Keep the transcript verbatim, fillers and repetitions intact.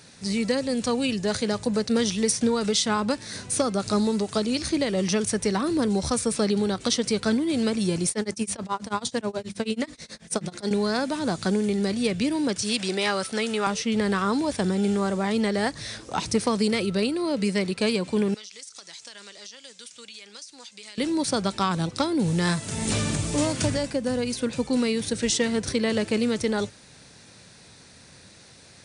جدال طويل داخل قبة مجلس نواب الشعب صادق منذ قليل خلال الجلسة العامة المخصصة لمناقشة قانون المالية لسنة سبعة عشر وألفين. صدق النواب على قانون المالية برمته ب مئة واثنين وعشرين نعم وثمان وأربعين لا واحتفاظ نائبين، وبذلك يكون المجلس قد احترم الأجل الدستوري المسموح بها للمصادقة على القانون. وقد أكد رئيس الحكومة يوسف الشاهد خلال كلمة